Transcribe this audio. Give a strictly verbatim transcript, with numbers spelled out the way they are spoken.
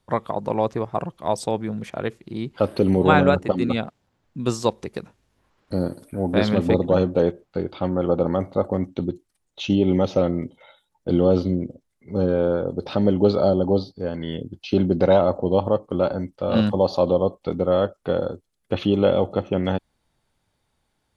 عضلاتي واحرك اعصابي ومش عارف ايه. خدت ومع المرونة الوقت كاملة. الدنيا بالظبط كده. آه، فاهم وجسمك برضه الفكرة. هيبدأ يت- يتحمل، بدل ما انت كنت بتشيل مثلا الوزن، آه، بتحمل جزء على جزء، يعني بتشيل بدراعك وظهرك، لا انت امم. خلاص عضلات دراعك آه، كفيلة او كافية انها